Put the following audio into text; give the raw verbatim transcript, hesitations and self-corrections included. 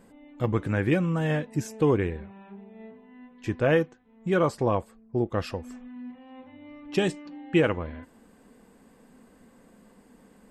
Обыкновенная история. Читает Ярослав Лукашов. Часть первая.